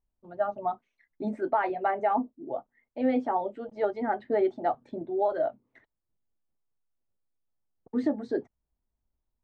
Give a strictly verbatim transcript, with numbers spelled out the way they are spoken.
什么叫什么李子爸盐搬江湖，因为小红书基友经常推的也挺的挺多的。不是不是，